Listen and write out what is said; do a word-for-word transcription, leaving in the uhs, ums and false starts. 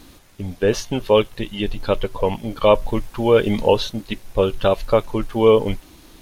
Im Westen folgte ihr die Katakomben-Grabkultur, im Osten die Poltawka-Kultur und